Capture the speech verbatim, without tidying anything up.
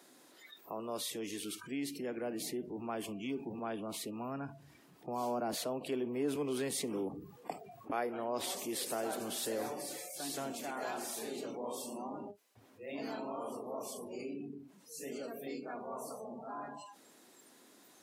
ao nosso Senhor Jesus Cristo e agradecer por mais um dia, por mais uma semana, com a oração que Ele mesmo nos ensinou. Pai nosso que estais no céu, santificado seja o vosso nome, venha a nós o vosso reino, seja feita a vossa vontade,